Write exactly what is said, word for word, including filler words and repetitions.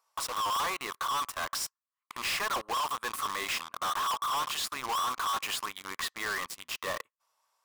a variety of contexts can shed a wealth of information about how consciously or unconsciously you experience each day.